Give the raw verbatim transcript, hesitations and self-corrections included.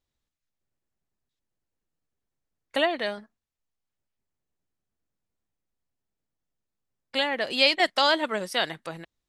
Claro, claro. Y hay de todas las profesiones, pues, ¿no?